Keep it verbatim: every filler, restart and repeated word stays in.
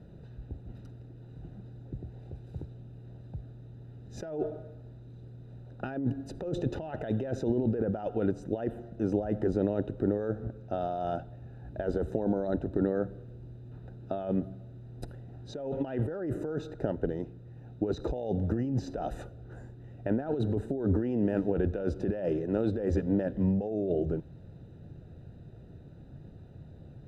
So I'm supposed to talk, I guess, a little bit about what its life is like as an entrepreneur, uh, as a former entrepreneur. Um, so my very first company was called Green Stuff, and that was before green meant what it does today. In those days, it meant mold and